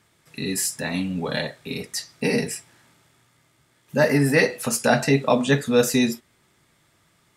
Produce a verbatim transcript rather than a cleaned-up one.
is staying where it is. That is it for static objects versus